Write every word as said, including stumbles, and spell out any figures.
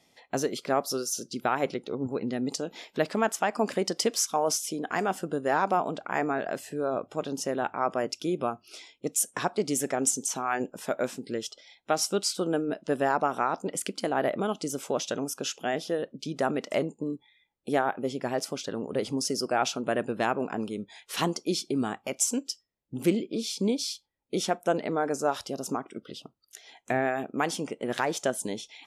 Also ich glaube, so dass die Wahrheit liegt irgendwo in der Mitte. Vielleicht können wir zwei konkrete Tipps rausziehen, einmal für Bewerber und einmal für potenzielle Arbeitgeber. Jetzt habt ihr diese ganzen Zahlen veröffentlicht. Was würdest du einem Bewerber raten? Es gibt ja leider immer noch diese Vorstellungsgespräche, die damit enden, ja, welche Gehaltsvorstellung, oder ich muss sie sogar schon bei der Bewerbung angeben. Fand ich immer ätzend, will ich nicht. Ich habe dann immer gesagt, ja, das ist marktüblicher. Äh, manchen reicht das nicht.